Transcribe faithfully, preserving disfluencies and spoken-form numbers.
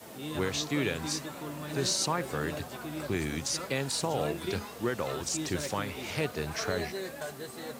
where students deciphered clues and solved riddles to find hidden treasure.